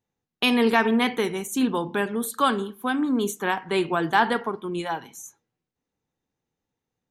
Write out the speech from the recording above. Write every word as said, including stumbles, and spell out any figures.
En el gabinete de Silvio Berlusconi fue ministra de Igualdad de Oportunidades.